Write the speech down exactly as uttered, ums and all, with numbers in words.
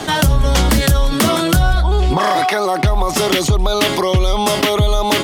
Que en la cama se resuelven los problemas, pero el amor